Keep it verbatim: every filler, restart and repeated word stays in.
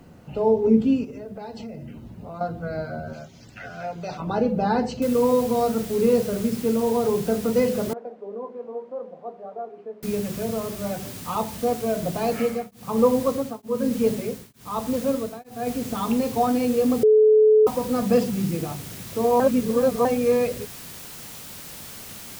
तो उनकी बैच है और आ, हमारी बैच के लोग और पूरे सर्विस के लोग और उत्तर प्रदेश कर्नाटक दोनों के लोग सर बहुत ज़्यादा विशेष दिए थे सर। और आप सर बताए थे जब हम लोगों को सर संबोधन किए थे, आपने सर बताया था कि सामने कौन है ये मत आप अपना बेस्ट दीजिएगा। तो की जरूरत है ये